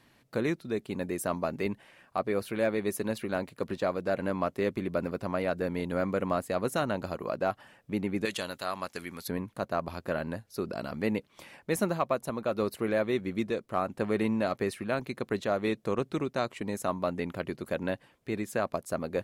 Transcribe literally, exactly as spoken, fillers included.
කළ යුතුද කියන දේ සම්බන්ධයෙන් අපේ ඕස්ට්‍රේලියාවේ වෙසෙන ශ්‍රී ලාංකික ප්‍රජාව දරන මතය පිළිබඳව තමයි අද මේ නොවැම්බර් මාසයේ අවසාන අඟහරුවාදා විනිවිද ජනතා මත විමසුමින් කතා බහ කරන්න සූදානම් වෙන්නේ. මේ සඳහා අපත් සමග අද ඕස්ට්‍රේලියාවේ විවිධ ප්‍රාන්තවලින් අපේ ශ්‍රී ලාංකික ප්‍රජාවේ තොරතුරු තාක්ෂණය සම්බන්ධයෙන් කටයුතු කරන පිරිස අපත් සමග